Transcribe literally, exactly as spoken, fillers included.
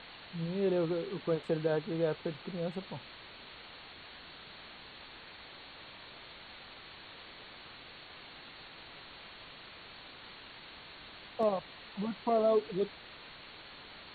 Sim, ele, eu, eu conheci ele desde a época de criança, pô. Ó, vou te falar, vou